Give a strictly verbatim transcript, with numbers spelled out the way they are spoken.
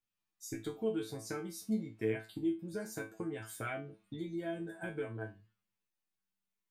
C'est au cours de son service militaire qu'il épousa sa première femme, Liliane Habermann.